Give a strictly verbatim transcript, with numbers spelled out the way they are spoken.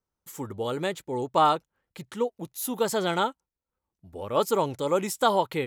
Football match पळोवपाक कितलों उत्सूक आसां जाणा. बरोच रंगतलो दिसता हो खेळ.